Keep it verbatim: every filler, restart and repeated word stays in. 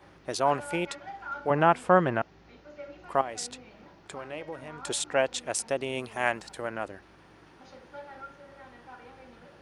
His own feet were not firm enough for Christ to enable him to stretch a steadying hand to another.